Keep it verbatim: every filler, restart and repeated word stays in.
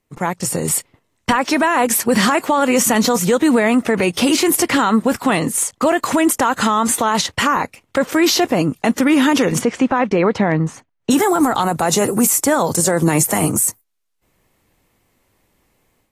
practices. Pack your bags with high-quality essentials you'll be wearing for vacations to come with Quince. Go to quince.com slash pack for free shipping and three hundred sixty-five day returns. Even when we're on a budget, we still deserve nice things.